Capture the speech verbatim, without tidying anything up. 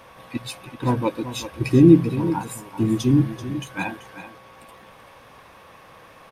гэж дотроо бодож, төлөөний булган галд дэнжин сууж байв.